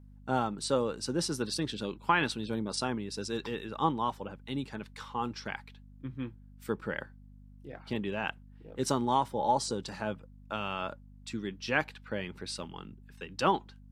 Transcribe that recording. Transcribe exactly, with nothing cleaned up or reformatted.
Um, so, so this is the distinction. So Aquinas, when he's writing about simony, he says it, it is unlawful to have any kind of contract mm-hmm. for prayer. Yeah, can't do that. Yep. It's unlawful also to have uh, to reject praying for someone if they don't